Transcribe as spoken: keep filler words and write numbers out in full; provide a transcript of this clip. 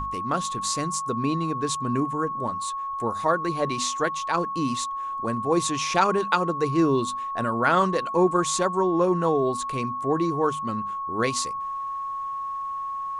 They must have sensed the meaning of this maneuver at once, for hardly had he stretched out east when voices shouted out of the hills, and around and over several low knolls came forty horsemen racing.